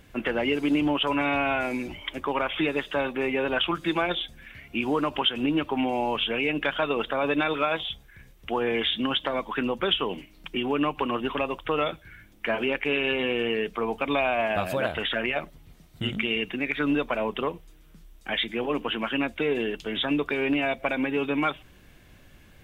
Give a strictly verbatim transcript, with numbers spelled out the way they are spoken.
Antes de ayer vinimos a una ecografía de estas de ya de las últimas y bueno, pues el niño como se había encajado, estaba de nalgas, pues no estaba cogiendo peso. Y bueno, pues nos dijo la doctora que había que provocar la, la cesárea uh-huh. y que tenía que ser de un día para otro. Así que bueno, pues imagínate, pensando que venía para mediados de marzo,